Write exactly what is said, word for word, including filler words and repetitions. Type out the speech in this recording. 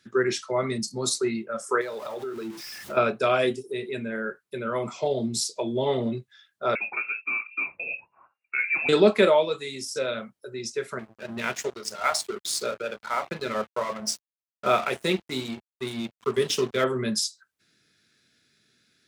British Columbians, mostly uh, frail, elderly, uh, died in their in their own homes alone. Uh, you look at all of these uh, these different natural disasters uh, that have happened in our province. Uh, I think the the provincial government's